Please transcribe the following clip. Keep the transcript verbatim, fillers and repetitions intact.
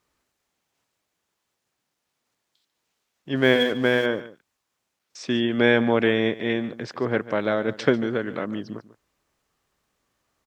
Y me, me, sí, me demoré en escoger palabra, entonces me salió la misma.